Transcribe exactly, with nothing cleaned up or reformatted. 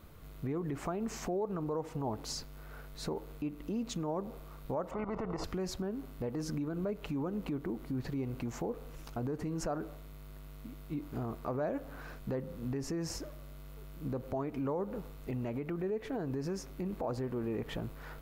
we have defined four number of nodes. So at each node, what will be the displacement? That is given by Q one, Q two, Q three and Q four. Other things are uh, aware that this is the point load in negative direction and this is in positive direction.